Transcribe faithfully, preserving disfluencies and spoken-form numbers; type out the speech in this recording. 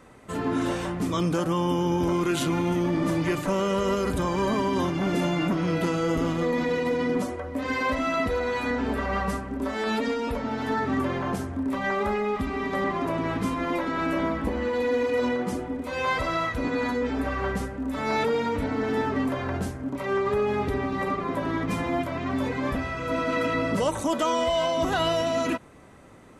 من در آرزوی فردا موندم، با خدا